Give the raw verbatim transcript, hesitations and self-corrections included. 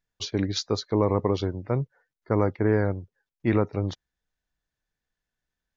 socialistes que la representen, que la creen i la transmeten.